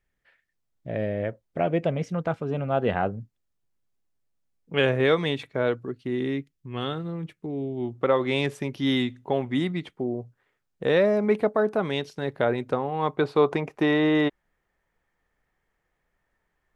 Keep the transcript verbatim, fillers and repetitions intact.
É, para ver também se não tá fazendo nada errado. É, realmente, cara, porque, mano, tipo, pra alguém assim que convive, tipo, é meio que apartamentos, né, cara? Então a pessoa tem que ter